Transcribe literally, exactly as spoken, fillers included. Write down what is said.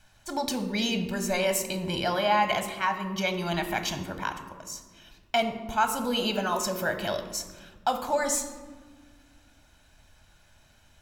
possible to read Briseis in the Iliad as having genuine affection for Patroclus, and possibly even also for Achilles. Of course,